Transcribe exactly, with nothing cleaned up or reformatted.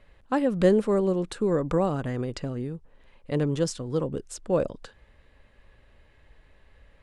I have been for a little tour abroad, I may tell you, and am just a little bit spoilt.